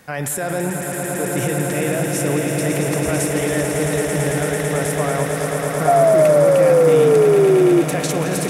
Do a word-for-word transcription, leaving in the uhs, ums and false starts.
nine seven with the hidden data, so we can take in compressed data and put it in another compressed file. Uh, we can look at the textual histogram.